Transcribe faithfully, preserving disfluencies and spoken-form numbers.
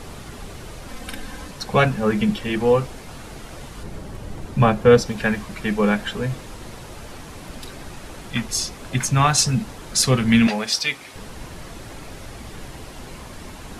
It's quite an elegant keyboard. My first mechanical keyboard actually. It's it's nice and sort of minimalistic.